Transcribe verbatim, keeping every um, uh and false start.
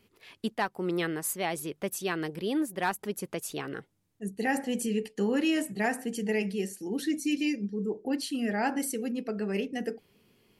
Итак, у меня на связи Татьяна Грин. Здравствуйте, Татьяна. Здравствуйте, Виктория. Здравствуйте, дорогие слушатели. Буду очень рада сегодня поговорить на такую